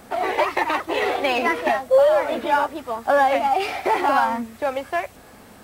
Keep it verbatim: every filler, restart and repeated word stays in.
Names. Or individual people. All right. Okay. Um, do you want me to start?